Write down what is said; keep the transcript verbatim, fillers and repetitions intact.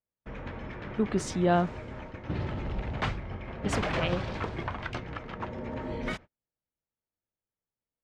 Luke ist hier. Ist okay.